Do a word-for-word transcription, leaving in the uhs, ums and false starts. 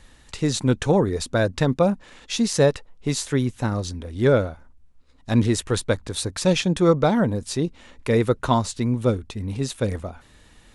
His notorious bad temper, she set his three thousand a year, and his prospective succession to a baronetcy gave a casting vote in his favour.